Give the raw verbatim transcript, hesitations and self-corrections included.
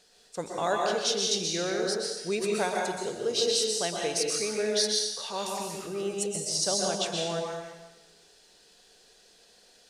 From our kitchen to yours, we've crafted delicious plant-based creamers, coffee, greens, and so much more.